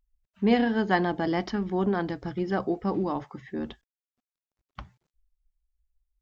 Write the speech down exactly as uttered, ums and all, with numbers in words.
Mehrere seiner Ballette wurden an der Pariser Oper uraufgeführt.